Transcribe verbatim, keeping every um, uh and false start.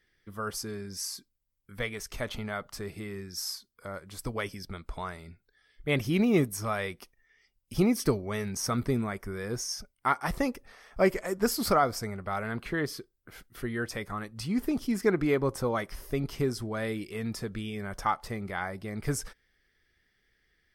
versus Vegas catching up to his uh, just the way he's been playing. Man, he needs like he needs to win something like this. I, I think like this was what I was thinking about, and I'm curious f- for your take on it. Do you think he's going to be able to like think his way into being a top ten guy again? Because